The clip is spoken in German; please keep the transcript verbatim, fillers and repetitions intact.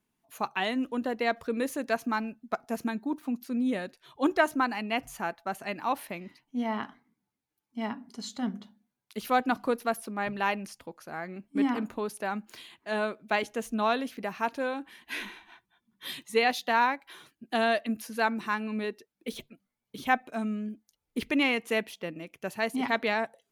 Vor allem unter der Prämisse, dass man, ba- dass man gut funktioniert und dass man ein Netz hat, was einen auffängt. Ja, ja, das stimmt. Ich wollte noch kurz was zu meinem Leidensdruck sagen mit Ja. Imposter, äh, weil ich das neulich wieder hatte, sehr stark äh, im Zusammenhang mit, ich, ich habe, ähm, ich bin ja jetzt selbstständig. Das heißt, ich Ja. habe ja